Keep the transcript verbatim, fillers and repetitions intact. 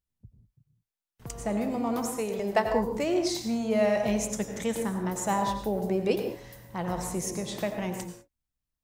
Salut, mon nom c'est Linda Côté, je suis euh, instructrice en massage pour bébés. Alors c'est ce que je fais principalement.